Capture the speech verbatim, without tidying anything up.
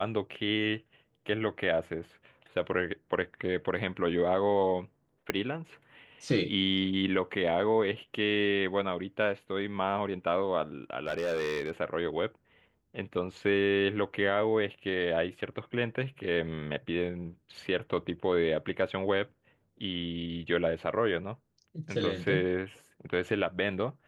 cuando, ¿qué, qué es lo que haces? O sea, por, e- porque, por ejemplo, yo hago freelance Sí, y lo que hago es que, bueno, ahorita estoy más orientado al, al área de desarrollo web. Entonces, lo que hago es que hay ciertos clientes que me piden cierto tipo de aplicación web y yo la desarrollo, ¿no? excelente. Entonces, entonces se las vendo.